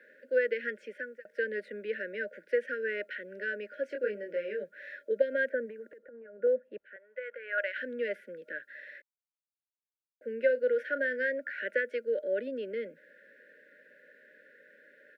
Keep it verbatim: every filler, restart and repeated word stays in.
에 대한 지상작전을 준비하며 국제사회의 반감이 커지고 있는데요. 오바마 전 미국 대통령도 이 반대 대열에 합류했습니다. 공격으로 사망한 가자지구 어린이는